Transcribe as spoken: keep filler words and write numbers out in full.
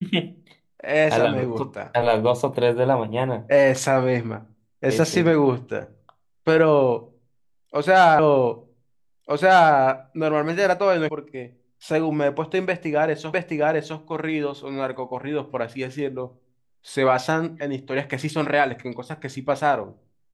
A Esa las me dos, o- gusta. a las dos o tres de la mañana. Esa misma. Sí, Esa sí me sí. gusta. Pero, o sea, o, o sea, normalmente era todo porque, según me he puesto a investigar, esos, investigar esos corridos o narcocorridos, por así decirlo, se basan en historias que sí son reales, que en cosas que sí pasaron.